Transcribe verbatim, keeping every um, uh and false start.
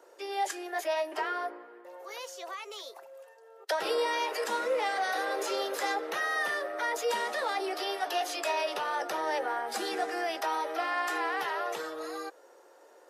我也喜欢你。